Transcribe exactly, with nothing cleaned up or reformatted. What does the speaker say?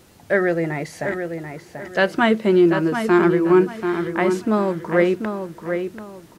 a really nice scent. A really nice scent. That's my opinion on this scent, everyone. I smell grape, grape.